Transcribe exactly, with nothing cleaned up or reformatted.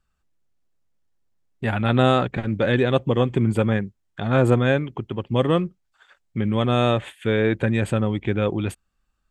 يعني انا كان بقالي، انا اتمرنت من زمان. يعني انا زمان كنت بتمرن من وانا في تانية ثانوي كده، اولى